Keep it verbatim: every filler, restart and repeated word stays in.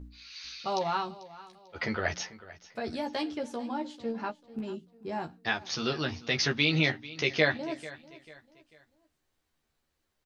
Oh, wow. But congrats. But yeah, thank you so much to have me. Yeah. Absolutely. Thanks for being here. Take care. Yes.